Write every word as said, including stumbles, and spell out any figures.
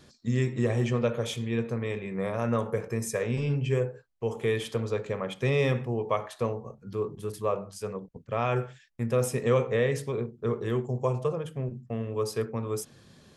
E, e a região da Caxemira também ali, né? Ah, não, pertence à Índia, porque estamos aqui há mais tempo, o Paquistão do, do outro lado dizendo o contrário. Então, assim, eu, é, isso- eu, eu concordo totalmente com, com você quando você